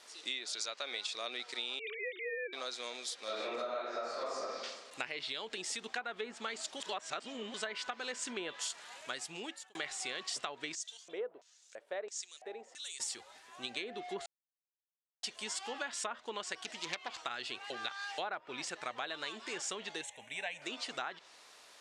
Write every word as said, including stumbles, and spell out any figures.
Isso, exatamente. Lá no ICRIM nós vamos, nós vamos analisar a situação. Na região tem sido cada vez mais controlados a estabelecimentos, mas muitos comerciantes, talvez por medo, preferem se manter em silêncio. Ninguém do curso quis conversar com nossa equipe de reportagem. Agora a polícia trabalha na intenção de descobrir a identidade